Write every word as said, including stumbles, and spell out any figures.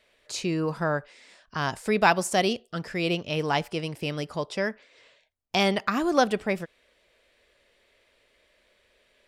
to her uh, free Bible study on creating a life-giving family culture. And I would love to pray for